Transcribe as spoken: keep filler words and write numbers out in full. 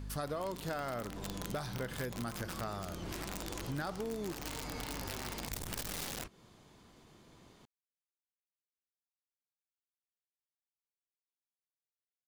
فدا کرد بهر خدمت خلق. نبود